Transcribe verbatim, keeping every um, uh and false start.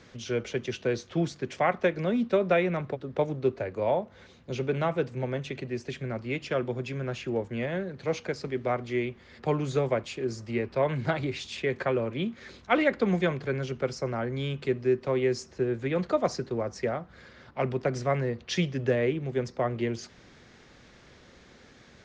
że przecież to jest tłusty czwartek, no i to daje nam powód do tego, żeby nawet w momencie, kiedy jesteśmy na diecie albo chodzimy na siłownię, troszkę sobie bardziej poluzować z dietą, najeść się kalorii, ale jak to mówią trenerzy personalni, kiedy to jest wyjątkowa sytuacja, albo tak zwany cheat day, mówiąc po angielsku,